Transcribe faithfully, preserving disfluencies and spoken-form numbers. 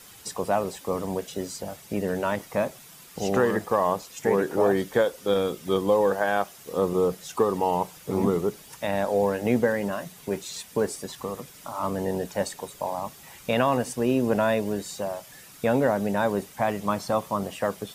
This goes out of the scrotum, which is uh, either a knife cut. Straight across, straight where, across. Where you cut the, the lower half of the scrotum off and mm-hmm. remove it. Uh, or a Newberry knife, which splits the scrotum, um, and then the testicles fall out. And honestly, when I was uh, younger, I mean, I was prided myself on the sharpest